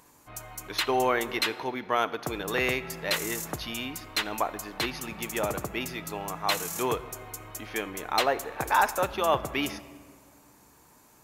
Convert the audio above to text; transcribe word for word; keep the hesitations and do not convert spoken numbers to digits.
the store and get the Kobe Bryant between the legs. That is the cheese. And I'm about to just basically give y'all the basics on how to do it. You feel me? I like that. I gotta start you off basic.